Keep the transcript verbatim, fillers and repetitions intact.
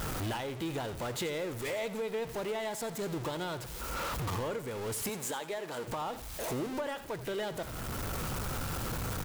लायटी घालपाचे वेगवेगळे पर्याय आसात ह्या दुकानात. घर व्यवस्थित जाग्यार घालपाक खूब बऱ्याक पडटलें आता.